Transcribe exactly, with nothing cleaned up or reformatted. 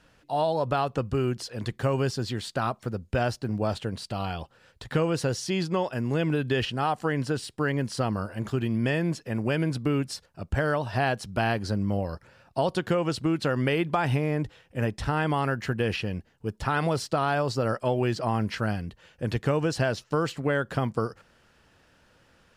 all about the boots, and Tecovas is your stop for the best in Western style. Tecovas has seasonal and limited edition offerings this spring and summer, including men's and women's boots, apparel, hats, bags, and more. All Tecovas boots are made by hand in a time-honored tradition with timeless styles that are always on trend. And Tecovas has first wear comfort